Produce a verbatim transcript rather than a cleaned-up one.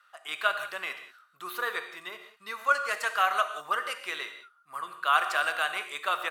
एका घटनेत दुसऱ्या व्यक्तीने निव्वळ त्याच्या कारला ओव्हरटेक केले म्हणून कार चालकाने एका